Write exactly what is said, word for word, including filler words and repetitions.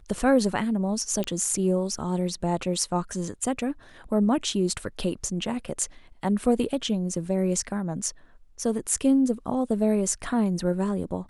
The furs of animals such as seals, otters, badgers, foxes, et cetera were much used for capes and jackets, and for the edgings of various garments, so that skins of all the various kinds were valuable.